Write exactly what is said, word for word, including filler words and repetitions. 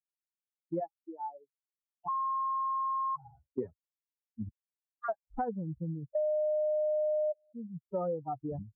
the F B I's uh, yeah. presence in this. Here's a story about the F B I.